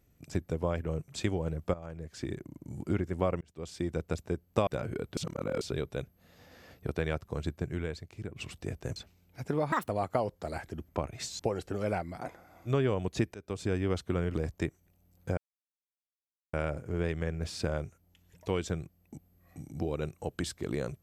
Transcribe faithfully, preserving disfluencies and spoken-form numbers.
sitten vaihdoin sivuaineen pääaineeksi. Yritin varmistua siitä, että tästä ei taas hyötyä, joten, joten jatkoin sitten yleisen kirjallisuustieteensä. Lähtenyt vähän haastavaa kautta lähtenyt parissa, ponnistunut elämään. No joo, mutta sitten tosiaan Jyväskylän Ylilehti ää, ää, vei mennessään toisen vuoden opiskelijan